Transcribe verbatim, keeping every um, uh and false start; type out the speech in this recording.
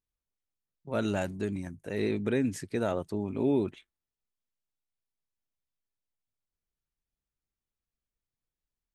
ولا الدنيا، انت ايه برنس كده على طول، قول.